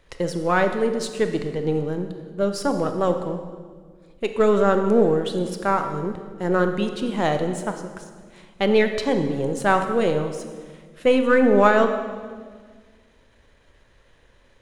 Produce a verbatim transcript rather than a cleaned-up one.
It is widely distributed in England, though somewhat local. It grows on moors in Scotland and on Beachy Head in Sussex, and near Tenby in South Wales, favoring wild